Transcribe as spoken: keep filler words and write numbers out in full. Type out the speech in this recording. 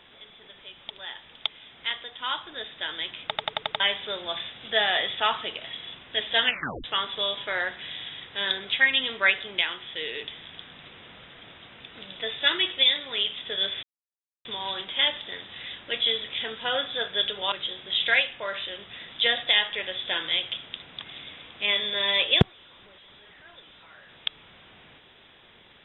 into the face left. At the top of the stomach lies the, the esophagus. The stomach is responsible for um, churning and breaking down food. The stomach then leads to the small intestine, which is composed of the duodenum, which is the straight portion just after the stomach, and the ileum, which is the curly part.